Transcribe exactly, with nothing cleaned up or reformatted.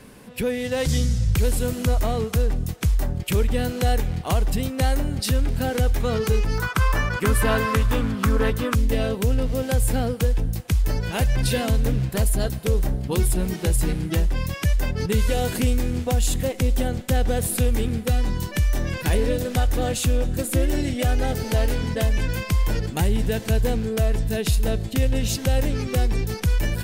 Ko'ylaging ko'zimni oldi, ko'rganlar ortingdan jim qarab qoldi. Go'zalliging yuragimga g'ulg'ula soldi. Hajjonim tasadduq bo'lsin-da senga. Nigohing boshqa ekan tabassumingdan, qayrilma qoshu qizil yanoqlaringdan, mayda qadamlar tashlab kelishlaringdan.